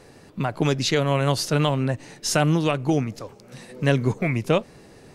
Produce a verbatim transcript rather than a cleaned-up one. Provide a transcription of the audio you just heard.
ma come dicevano le nostre nonne, sta nudo a gomito, nel gomito.